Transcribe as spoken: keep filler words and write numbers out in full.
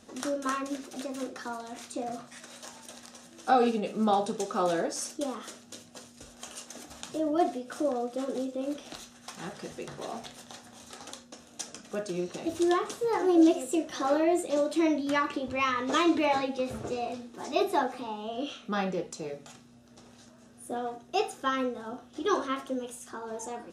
do mine a different color too. Oh, you can do multiple colors? Yeah. It would be cool, don't you think? That could be cool. What do you think? If you accidentally mix your colors, it will turn to yucky brown. Mine barely just did, but it's okay. Mine did too. So, it's fine though. You don't have to mix colors every